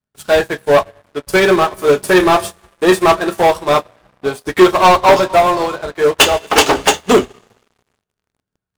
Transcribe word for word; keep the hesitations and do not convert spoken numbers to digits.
schrijf ik voor de, tweede map, voor de twee maps, deze map en de vorige map. Dus die kun je al, altijd downloaden en dan kun je ook zelf doen.